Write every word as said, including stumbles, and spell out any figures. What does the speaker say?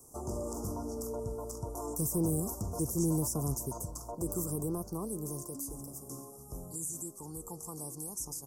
Café Méo, depuis mille neuf cent vingt-huit. Découvrez dès maintenant les nouvelles capsules Café Méo. Les idées pour mieux comprendre l'avenir sont sur